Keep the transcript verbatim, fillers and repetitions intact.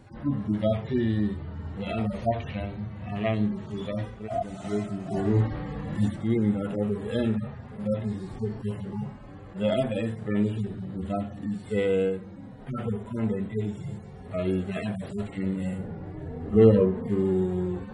Good Bugatti, manufacturing around the product is doing that at the end. That is so possible. The other explanation of that is a part of condensation. Uh, the other option uh, go to